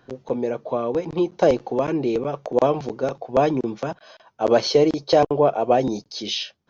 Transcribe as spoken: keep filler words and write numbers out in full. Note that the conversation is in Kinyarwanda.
gukomera kwawe ntitaye ku bandeba, ku bamvuga, ku banyumva, abashyari cyangwa abanyikije